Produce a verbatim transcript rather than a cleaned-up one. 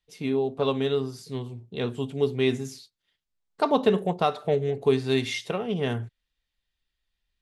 ou pelo menos nos, nos últimos meses, acabou tendo contato com alguma coisa estranha?